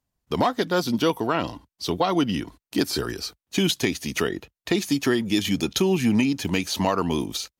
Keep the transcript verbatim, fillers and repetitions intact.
The market doesn't joke around, so why would you? Get serious. Choose Tasty Trade. Tasty Trade gives you the tools you need to make smarter moves.